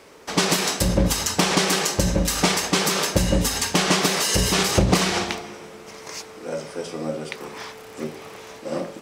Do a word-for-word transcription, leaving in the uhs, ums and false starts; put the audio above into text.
That's the first one I just put.